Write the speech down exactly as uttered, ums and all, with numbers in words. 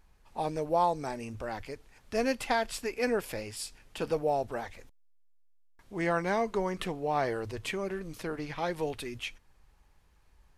on the wall mounting bracket, then attach the interface to the wall bracket. We are now going to wire the two hundred thirty high voltage